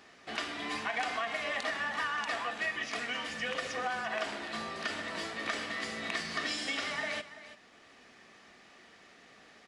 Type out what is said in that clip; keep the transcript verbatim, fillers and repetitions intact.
I got my head high and my baby sure looks just right.